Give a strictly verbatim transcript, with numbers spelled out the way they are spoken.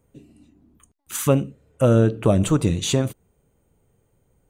分呃短触点先